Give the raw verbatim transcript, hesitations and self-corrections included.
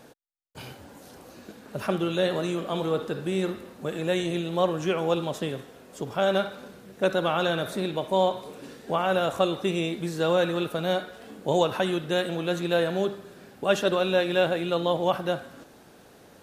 الحمد لله ولي الأمر والتدبير وإليه المرجع والمصير. سبحانه كتب على نفسه البقاء وعلى خلقه بالزوال والفناء، وهو الحي الدائم الذي لا يموت. وأشهد أن لا إله إلا الله وحده